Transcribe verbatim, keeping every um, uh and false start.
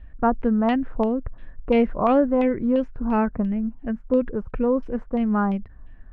But the menfolk gave all their ears to hearkening, and stood as close as they might.